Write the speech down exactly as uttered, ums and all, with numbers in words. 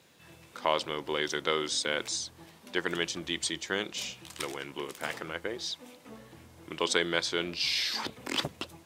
Cosmo Blazer, those sets. Different Dimension Deep Sea Trench. The wind blew a pack in my face. Dulce Message.